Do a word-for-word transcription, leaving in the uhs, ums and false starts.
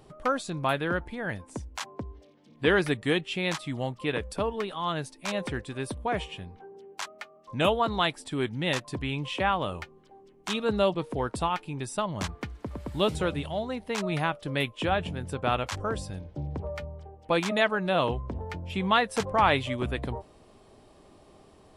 a person by their appearance? There is a good chance you won't get a totally honest answer to this question. No one likes to admit to being shallow, even though before talking to someone, looks are the only thing we have to make judgments about a person. But you never know, she might surprise you with a complete